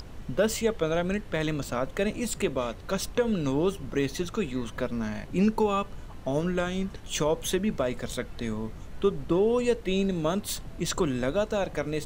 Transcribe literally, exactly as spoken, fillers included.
दस या पंद्रह मिनट पहले मसाज करें। इसके बाद कस्टम नोज़ ब्रेसेस को यूज़ करना है। इनको आप ऑनलाइन शॉप से भी बाई कर सकते हो। तो दो या तीन मंथ्स इसको लगातार करने